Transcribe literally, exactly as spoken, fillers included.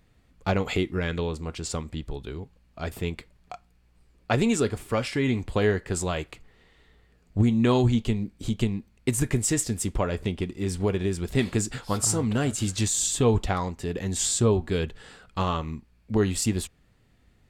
I don't hate Randall as much as some people do. I think I think he's like a frustrating player because like we know he can he can it's the consistency part. I think it is what it is with him because on some nights he's just so talented and so good um, where you see this